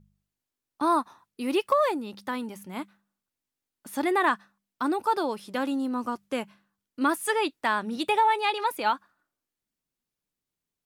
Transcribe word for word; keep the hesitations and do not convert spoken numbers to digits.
ああ、百合公園に行きたいんですね。それならあの角を左に曲がってまっすぐ行った右手側にありますよ。